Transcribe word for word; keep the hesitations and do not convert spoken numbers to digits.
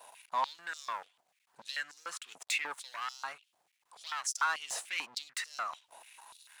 Oh no, then list with tearful eye, whilst I his fate do tell.